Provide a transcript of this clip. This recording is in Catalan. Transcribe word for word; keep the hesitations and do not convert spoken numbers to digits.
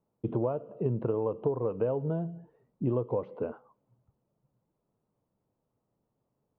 situat entre la Torre d'Elna i la costa.